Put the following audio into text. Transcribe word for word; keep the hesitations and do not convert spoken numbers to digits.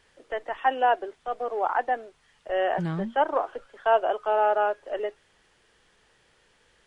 تتحلى بالصبر وعدم التسرع في اتخاذ القرارات التي